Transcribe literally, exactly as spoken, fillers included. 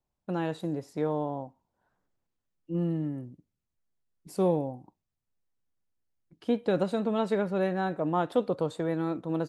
少ないらしいんですよ。うん。そう。きっと私の友達がそれなんか、まあちょっと年上の友達